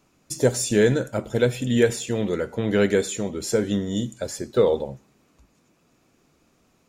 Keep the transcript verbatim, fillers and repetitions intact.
Cistercienne après l'affiliation de la congrégation de Savigny à cet ordre.